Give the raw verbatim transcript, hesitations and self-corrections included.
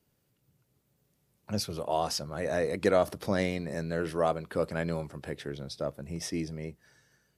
This was awesome. I, I get off the plane, and there's Robin Cook, and I knew him from pictures and stuff, and he sees me